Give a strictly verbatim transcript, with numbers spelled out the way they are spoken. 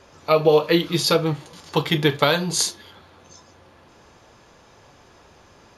about eighty-seven fucking defence.